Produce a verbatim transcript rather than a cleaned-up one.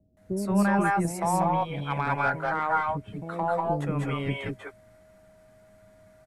Soon as he saw me, Amanda called to me to